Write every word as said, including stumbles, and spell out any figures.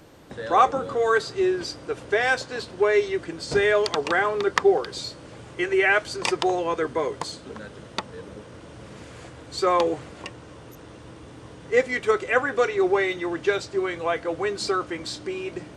Proper course is the fastest way you can sail around the course in the absence of all other boats. So if you took everybody away and you were just doing like a windsurfing speed